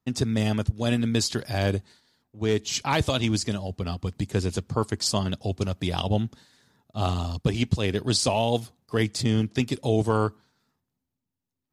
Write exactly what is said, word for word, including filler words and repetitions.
into Mammoth, went into Mister Ed, which I thought he was going to open up with because it's a perfect song to open up the album. Uh, but he played it. Resolve, great tune. Think It Over.